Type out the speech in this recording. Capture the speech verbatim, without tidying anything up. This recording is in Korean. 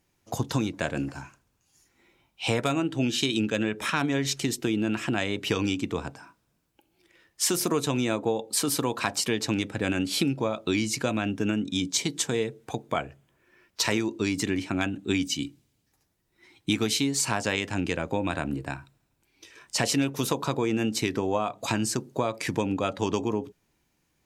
고통이 따른다. 해방은 동시에 인간을 파멸시킬 수도 있는 하나의 병이기도 하다. 스스로 정의하고 스스로 가치를 정립하려는 힘과 의지가 만드는 이 최초의 폭발, 자유의지를 향한 의지. 이것이 사자의 단계라고 말합니다. 자신을 구속하고 있는 제도와 관습과 규범과 도덕으로